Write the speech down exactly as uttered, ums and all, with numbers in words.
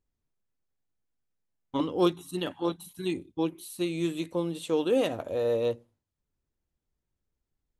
Onun ultisini ultisini ultisi yüz yık olunca şey oluyor ya. E,